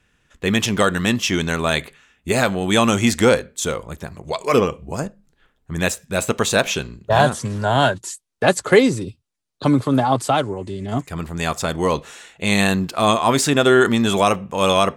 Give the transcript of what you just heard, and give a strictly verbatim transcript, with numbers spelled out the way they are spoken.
They mentioned Gardner Minshew, and they're like, yeah, well, we all know he's good. So like that. What? What? what? I mean, that's that's the perception. That's yeah. nuts. That's crazy. Coming from the outside world, you know? Coming from the outside world. And uh, obviously another, I mean, there's a lot of a lot of